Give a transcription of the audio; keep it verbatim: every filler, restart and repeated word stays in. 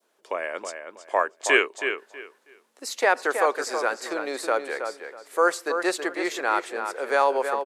Plans, Plans Part two. This chapter focuses on two new subjects. First, the distribution options available from